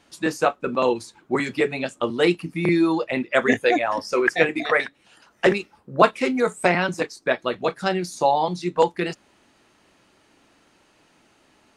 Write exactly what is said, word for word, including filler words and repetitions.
this up the most, where you're giving us a lake view and everything else. So it's going to be great. I mean, what can your fans expect? Like, what kind of songs you both going to